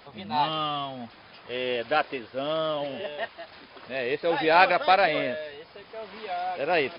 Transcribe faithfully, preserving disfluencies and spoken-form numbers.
Não, é, dá tesão. É. Né? Esse é o Viagra paraense. É, esse aqui é o Viagra. Era isso.